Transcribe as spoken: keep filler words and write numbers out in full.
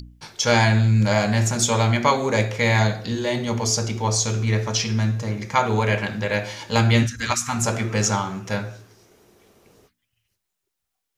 Cioè, n- eh, nel senso, la mia paura è che il legno possa tipo assorbire facilmente il calore e rendere l'ambiente della stanza più pesante.